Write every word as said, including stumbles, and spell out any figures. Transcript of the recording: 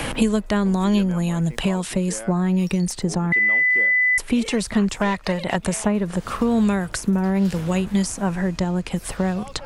He looked down longingly on the pale face lying against his arm. His features contracted at the sight of the cruel marks marring the whiteness of her delicate throat.